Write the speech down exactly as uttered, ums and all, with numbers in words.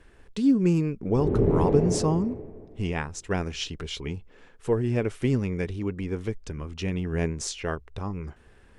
"Do you mean Welcome Robin's song?" he asked rather sheepishly, for he had a feeling that he would be the victim of Jenny Wren's sharp tongue.